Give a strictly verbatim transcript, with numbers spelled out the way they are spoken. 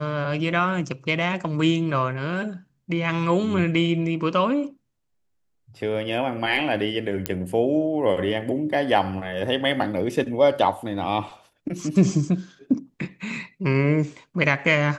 Ờ, ở dưới đó chụp cái đá công viên rồi nữa, đi ăn Ừ. uống đi đi buổi tối. Xưa nhớ mang máng là đi trên đường Trần Phú rồi đi ăn bún cá dầm này, thấy mấy bạn nữ xinh quá chọc này nọ. Ừ, mày đặt